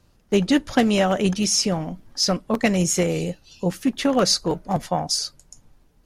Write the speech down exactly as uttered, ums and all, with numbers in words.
Les deux premières éditions sont organisées au Futuroscope en France.